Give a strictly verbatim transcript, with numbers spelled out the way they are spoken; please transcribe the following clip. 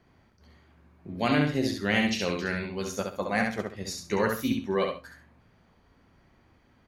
One of his grandchildren was the philanthropist Dorothy Brooke.